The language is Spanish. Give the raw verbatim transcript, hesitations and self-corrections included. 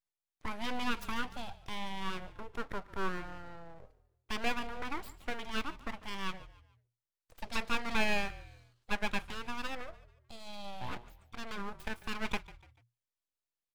Pues bien, mira, sabes que eh, un poco con tema de números familiares, porque estoy planteando la, las vacaciones de verano y me gusta hacer vacaciones.